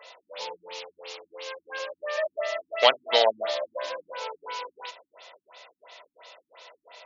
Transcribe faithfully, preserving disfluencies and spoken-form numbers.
Once more.